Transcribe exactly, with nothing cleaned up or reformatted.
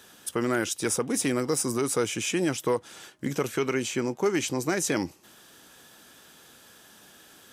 вспоминаешь те события, иногда создается ощущение, что Виктор Федорович Янукович, ну, знаете,